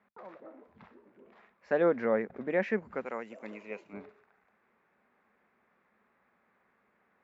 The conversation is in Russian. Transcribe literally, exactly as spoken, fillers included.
Салют, Джой, убери ошибку, которая возникла неизвестную.